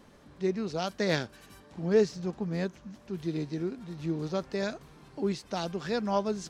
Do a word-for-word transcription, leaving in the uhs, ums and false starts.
dele usar a terra. Com esse documento do direito de uso à terra, o Estado renova as